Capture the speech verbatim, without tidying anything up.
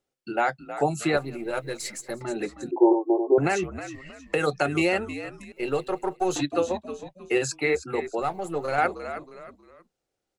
la confiabilidad del sistema eléctrico nacional. Pero también el otro propósito es que lo podamos lograr